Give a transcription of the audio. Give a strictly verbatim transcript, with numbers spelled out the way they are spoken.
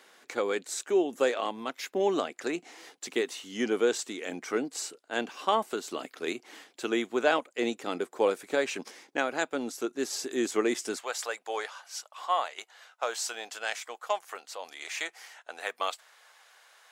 co-ed school, they are much more likely to get university entrance and half as likely to leave without any kind of qualification. Now, it happens that this is released as Westlake Boys High hosts an international conference on the issue, and the headmaster